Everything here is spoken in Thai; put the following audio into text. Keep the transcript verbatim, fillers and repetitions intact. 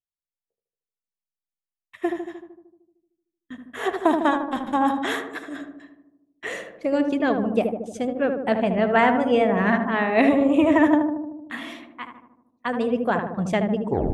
ฉันก็คิดว่าอยากฉันแบบแอบเห็นแวบๆเมื่อกี้นะเอออ่ะอันนี้ดีกว่าของฉันดีกว่า